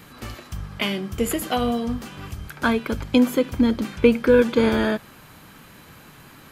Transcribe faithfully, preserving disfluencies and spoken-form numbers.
And this is all. I got insect net bigger than